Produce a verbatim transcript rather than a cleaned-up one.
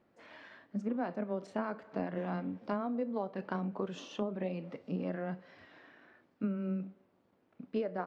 Es gribētu varbūt sākt ar tām bibliotekām, kuras šobrīd ir mm, piedāvā